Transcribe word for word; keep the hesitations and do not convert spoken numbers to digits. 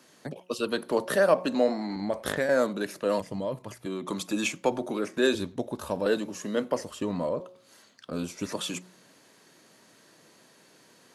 J'avais pour très rapidement ma très humble expérience au Maroc parce que, comme je t'ai dit, je suis pas beaucoup resté, j'ai beaucoup travaillé, du coup, je suis même pas sorti au Maroc. Euh, je suis sorti